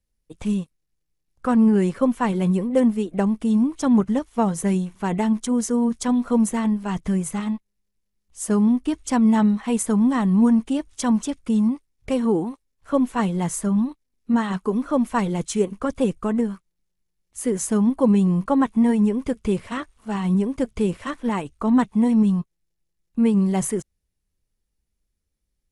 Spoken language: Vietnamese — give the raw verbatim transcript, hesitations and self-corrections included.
thì con người không phải là những đơn vị đóng kín trong một lớp vỏ dày và đang chu du trong không gian và thời gian. Sống kiếp trăm năm hay sống ngàn muôn kiếp trong chiếc kín, cái hũ, không phải là sống, mà cũng không phải là chuyện có thể có được. Sự sống của mình có mặt nơi những thực thể khác và những thực thể khác lại có mặt nơi mình. Mình là sự